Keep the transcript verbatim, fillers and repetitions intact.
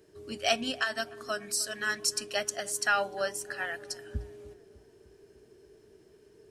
with any other consonant to get a Star Wars character.